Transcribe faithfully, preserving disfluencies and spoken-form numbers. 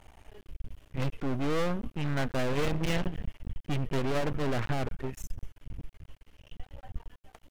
Estudió en la Academia Imperial de las Artes.